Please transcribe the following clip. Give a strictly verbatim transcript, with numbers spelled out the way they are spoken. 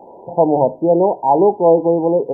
সমূহত কিয়নো আলু ক্ৰয় কৰিবলৈ